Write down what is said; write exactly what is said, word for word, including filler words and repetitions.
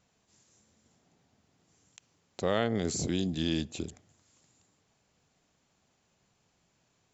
тайный свидетель